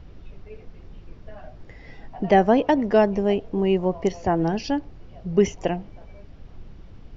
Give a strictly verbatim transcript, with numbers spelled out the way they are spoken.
давай отгадывай моего персонажа быстро